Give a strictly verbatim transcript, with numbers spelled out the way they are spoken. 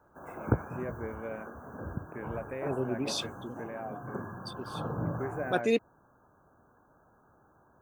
sia per, per la testa che per tutte le altre. Sì, sì. Questa... Ma ti